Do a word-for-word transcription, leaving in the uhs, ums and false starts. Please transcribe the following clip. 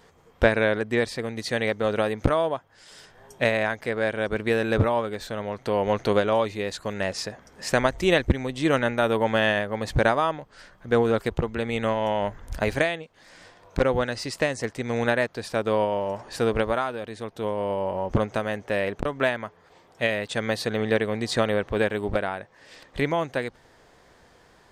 per le diverse condizioni che abbiamo trovato in prova e anche per, per via delle prove che sono molto, molto veloci e sconnesse. Stamattina il primo giro non è andato come, come speravamo, abbiamo avuto qualche problemino ai freni, però poi in assistenza il team Munaretto è stato, è stato preparato e ha risolto prontamente il problema e ci ha messo le migliori condizioni per poter recuperare. Rimonta che